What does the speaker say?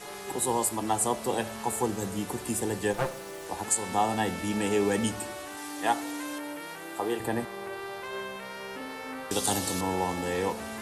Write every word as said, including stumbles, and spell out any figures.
kusoo hoos marnaa sababtoo ah qof walba hadii korkiisa la jeexo waxa ka soo daadanaya diimaha waadiig ya qabiilkani ila qaranka noo looneeyo